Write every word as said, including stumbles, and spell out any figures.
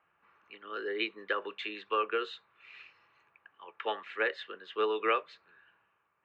You know, they're eating double cheeseburgers or pommes frites when it's willow grubs.